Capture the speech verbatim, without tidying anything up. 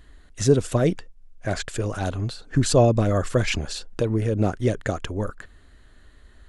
"Is it a fight?" asked Phil Adams, who saw by our freshness that we had not yet got to work.